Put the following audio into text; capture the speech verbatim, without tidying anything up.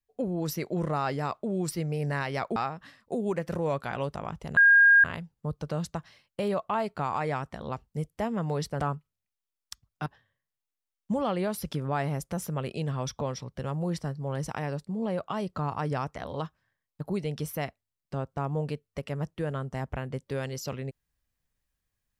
uusi ura ja uusi minä ja u- uudet ruokailutavat ja näin. Mutta tuosta ei ole aikaa ajatella. Niin tämä muistan, äh, mulla oli jossakin vaiheessa, tässä mä olin in-house-konsulttina, mä muistan, että mulla oli se ajatus, että mulla ei ole aikaa ajatella. Ja kuitenkin se tota, munkin tekemä työnantajabrändityö, niin se oli